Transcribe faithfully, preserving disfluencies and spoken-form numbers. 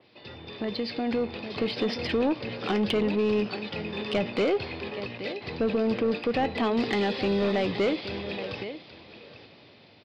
We're just going to push this through until we get this. We're going to put our thumb and our finger like this.